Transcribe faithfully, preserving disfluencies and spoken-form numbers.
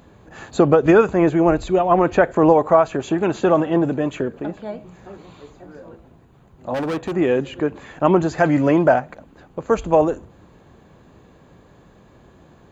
So, but the other thing is we want to, I want to check for lower cross here. So you're going to sit on the end of the bench here, please. Okay. All the way to the edge. Good. And I'm going to just have you lean back. But first of all,